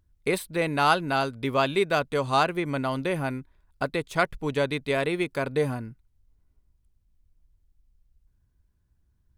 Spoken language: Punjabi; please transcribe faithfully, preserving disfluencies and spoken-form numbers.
ਇਸ ਦੇ ਨਾਲ ਨਾਲ ਦੀਵਾਲੀ ਦਾ ਤਿਉਹਾਰ ਵੀ ਮਨਾਉਂਦੇ ਹਨ ਅਤੇ ਛਠ ਪੂਜਾ ਦੀ ਤਿਆਰੀ ਵੀ ਕਰਦੇ ਹਨ।